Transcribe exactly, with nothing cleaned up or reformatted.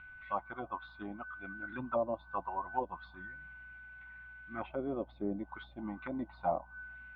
Sakri ḍebsi iqdem Linda Ronstadt ɣer Buḍebsi, maca d iḍebsiyen ikussimen kan i yesɛa.